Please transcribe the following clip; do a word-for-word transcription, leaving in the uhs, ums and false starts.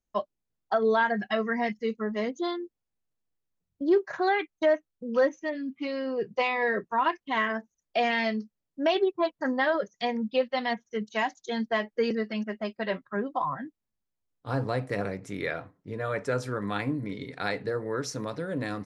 a lot of overhead supervision, you could just listen to their broadcast and maybe take some notes and give them as suggestions that these are things that they could improve on. I like that idea. You know, it does remind me, I there were some other announcements